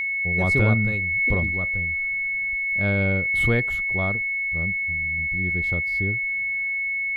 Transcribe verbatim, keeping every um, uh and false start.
Ou Deve Latam, ser o Aten. Eu digo Aten. Uh, suecos, claro, pronto, não, não podia deixar de ser.